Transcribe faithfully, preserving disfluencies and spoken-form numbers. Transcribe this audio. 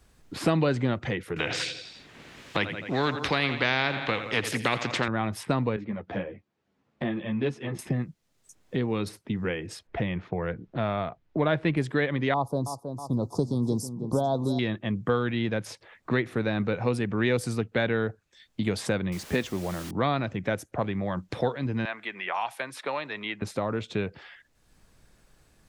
somebody's going to pay for this. Like, like we're playing bad, but it's about to turn around and somebody's going to pay. And in this instant, it was the Rays paying for it. Uh, what I think is great, I mean, the offense, offense you know, clicking against Bradley and, and Birdie, that's great for them. But Jose Barrios has looked better. He goes seven innings pitched with one earned run. I think that's probably more important than them getting the offense going. They need the starters to